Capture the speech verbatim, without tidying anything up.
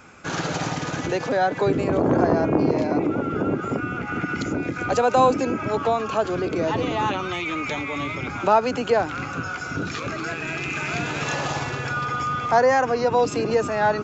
देखो यार कोई नहीं रोक रहा यार, भी है यार। अच्छा बताओ उस दिन वो कौन था जो लेके आया? अरे यार हम नहीं जानते, हमको नहीं पता। भाभी थी क्या? अरे यार भैया बहुत सीरियस है यार।